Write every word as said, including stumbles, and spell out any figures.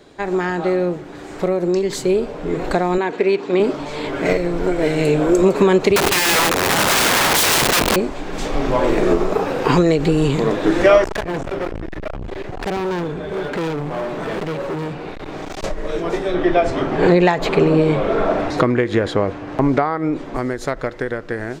Mahadev flour mill से corona पीड़ित में मुख्यमंत्री हमने दिए हैं। कोरोना के इलाज के लिए कमलेश जायसवाल। हम दान हमेशा करते रहते हैं।